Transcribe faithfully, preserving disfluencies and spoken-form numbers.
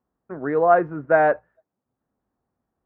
realize is that